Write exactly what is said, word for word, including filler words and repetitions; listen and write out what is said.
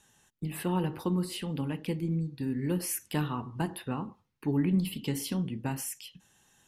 Il fera la promotion dans l'académie de l'Euskara Batua pour l'unification du basque.